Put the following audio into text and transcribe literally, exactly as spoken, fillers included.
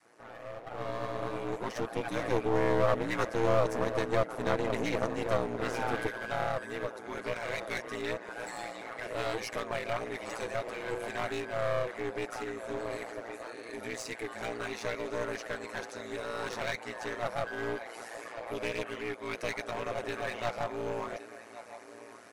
Gero abili bat zemaiten jak finalin hi handitan bizitutekena abili bat eventuetik euskal mailan ikusten jat finalin beti eduzik ekran izango dara euskal ikasten jarakitzen ahabu Lodere bebeko eta iketan hori bat dela inda ahabu